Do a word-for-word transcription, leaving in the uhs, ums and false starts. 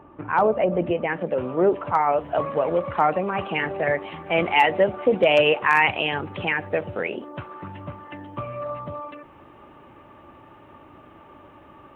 I was able to get down to the root cause of what was causing my cancer, and as of today, I am cancer-free.